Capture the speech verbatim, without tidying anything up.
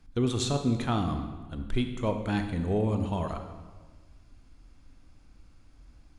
There was a sudden calm, and Pete dropped back in awe and horror.